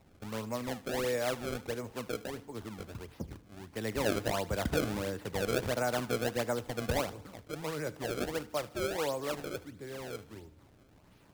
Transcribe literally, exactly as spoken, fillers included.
Normalmente algo tenemos contratar porque siempre que le queda la operación se podría cerrar antes de que acabe esta temporada. Hacemos el partido o hablamos del interior del club.